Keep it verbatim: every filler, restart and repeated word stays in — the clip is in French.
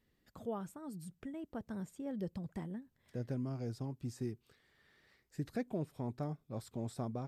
croissance du plein potentiel de ton talent. Tu as tellement raison. Puis c'est, c'est très confrontant lorsqu'on s'embarque